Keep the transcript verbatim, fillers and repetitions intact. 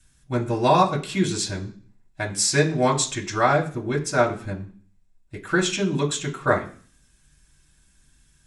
When the law accuses him, and sin wants to drive the wits out of him, a Christian looks to Christ.